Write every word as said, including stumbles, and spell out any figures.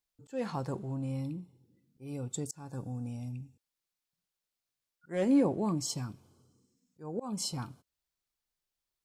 最好的五年，也有最差的五年。人有妄想，有妄想